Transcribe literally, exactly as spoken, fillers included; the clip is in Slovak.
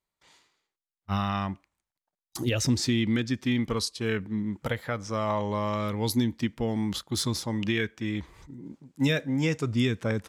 A ja som si medzi tým proste prechádzal rôznym typom, skúsil som diety. Nie, nie je to dieta, je